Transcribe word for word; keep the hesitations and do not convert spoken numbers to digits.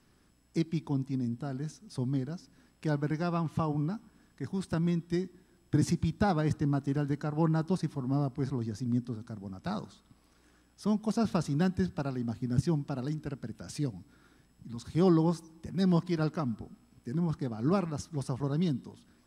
epicontinentales, someras, que albergaban fauna que justamente precipitaba este material de carbonatos y formaba pues los yacimientos de carbonatados. Son cosas fascinantes para la imaginación, para la interpretación. Y los geólogos tenemos que ir al campo, tenemos que evaluar las, los afloramientos